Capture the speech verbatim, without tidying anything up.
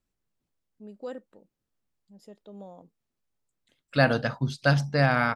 mi cuerpo, en cierto modo. Claro, te ajustaste a,